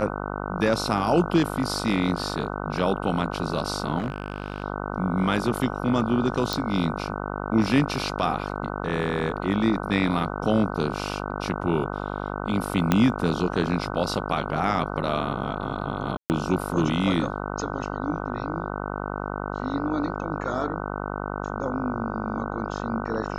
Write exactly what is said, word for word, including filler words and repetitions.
dessa autoeficiência de automatização, mas eu fico com uma dúvida que é o seguinte: o GenteSpark, é, ele tem lá contas tipo infinitas ou que a gente possa pagar para usufruir? Você pode pagar um prêmio que não é nem tão caro, te dá um, uma quantia em crédito